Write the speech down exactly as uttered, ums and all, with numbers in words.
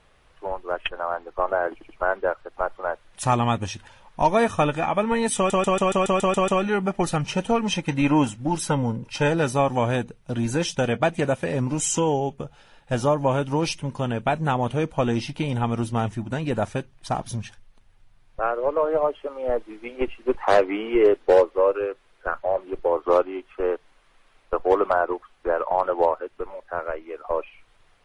تند و شنوندگان ارجمند در خدمتتون هستم. سلامت باشید آقای خالقی. اول من یه سوالی رو بپرسم، چطور میشه که دیروز بورسمون چهل هزار واحد ریزش داره، بعد یه دفعه امروز صبح هزار واحد رشد میکنه، بعد نمادهای پالایشی که این همه روز منفی بودن یه دفعه سبز میشه؟ در حال آقای هاشمی عزیزی یه چیز طبیعیه، بازار سهام یه بازاری که به قول معروف در آن واحد به متغیرهاش